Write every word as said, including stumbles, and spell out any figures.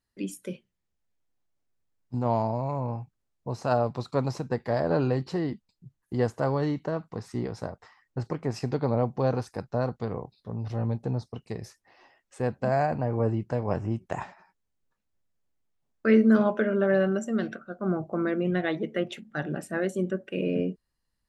triste. No, o sea, pues cuando se te cae la leche y, y ya está aguadita, pues sí, o sea, es porque siento que no la puede rescatar, pero pues, realmente no es porque es- sea tan aguadita, aguadita. Pues no, pero la verdad no se me antoja como comerme una galleta y chuparla, ¿sabes? Siento que